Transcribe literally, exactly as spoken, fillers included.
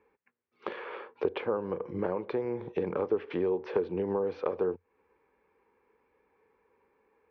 The term mounting in other fields has numerous other